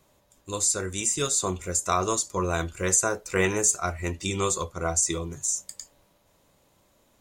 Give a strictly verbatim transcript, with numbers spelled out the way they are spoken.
Los servicios son prestados por la empresa Trenes Argentinos Operaciones.